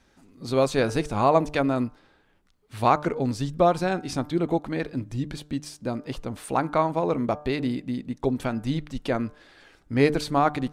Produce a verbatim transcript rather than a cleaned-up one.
Zoals jij zegt, Haaland kan dan vaker onzichtbaar zijn, is natuurlijk ook meer een diepe spits dan echt een flankaanvaller. Mbappé die, die, die komt van diep, die kan meters maken, die